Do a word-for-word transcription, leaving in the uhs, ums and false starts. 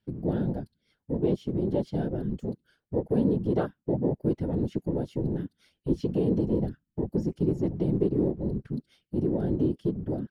eggwanga oba ekibinja ky'abantu okwenyigira oba okwetaba mu kikolwa kyonna ekigenderera okuzikiriza eddembe ly'obuntu eriwandiikiddwa